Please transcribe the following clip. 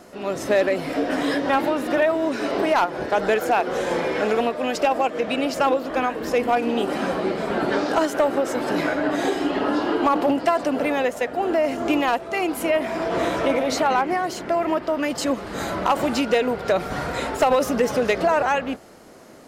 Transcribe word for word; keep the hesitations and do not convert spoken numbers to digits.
Atmosferei. Mi-a fost greu cu ea, ca adversar, pentru că mă cunoștea foarte bine și s-a văzut că n-am putut să-i fac nimic. Asta a fost să fie. M-a punctat în primele secunde, din neatenție, e greșeala mea și pe urmă tot meciul a fugit de luptă. S-a văzut destul de clar, arbitrii